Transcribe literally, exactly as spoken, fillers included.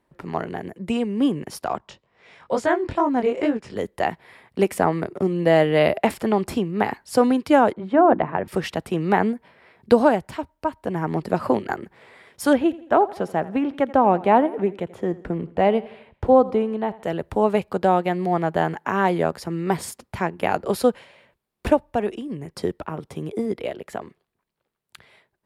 på morgonen. Det är min start. Och sen planar det ut lite liksom under, efter någon timme. Så om inte jag gör det här första timmen, då har jag tappat den här motivationen. Så hitta också så här, vilka dagar, vilka tidpunkter på dygnet eller på veckodagen, månaden är jag som mest taggad. Och så proppar du in typ allting i det liksom.